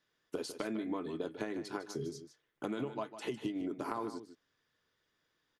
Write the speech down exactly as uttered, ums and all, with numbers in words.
they're spending money, they're paying taxes, and they're not like taking the houses